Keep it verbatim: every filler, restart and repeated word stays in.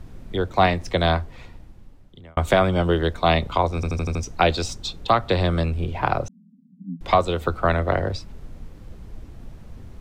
your client's gonna, you know, a family member of your client calls and says, I just talked to him and he has positive for coronavirus.